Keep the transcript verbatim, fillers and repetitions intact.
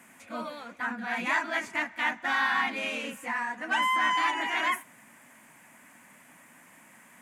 Там два яблочка катались, два сахарных